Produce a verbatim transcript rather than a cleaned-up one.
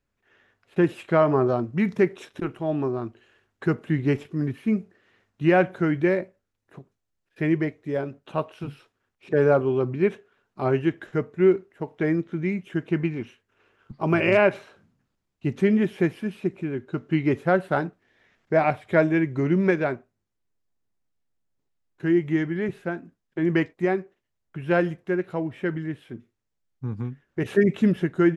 Ses çıkarmadan, bir tek çıtırtı olmadan köprüyü geçmelisin. Diğer köyde çok seni bekleyen tatsız şeyler de olabilir. Ayrıca köprü çok dayanıklı değil, çökebilir. Ama eğer yeterince sessiz şekilde köprüyü geçersen ve askerleri görünmeden köye girebilirsen seni bekleyen güzelliklere kavuşabilirsin. Hı hı. Ve seni kimse köyde